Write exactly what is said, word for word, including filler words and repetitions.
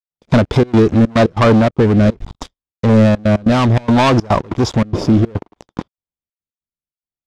kind of pave it and then let it harden up overnight. And uh, now I'm hauling logs out like this one you see here.